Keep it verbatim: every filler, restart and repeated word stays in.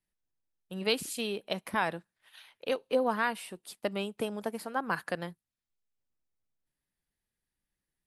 Investir é caro. Eu, eu acho que também tem muita questão da marca, né?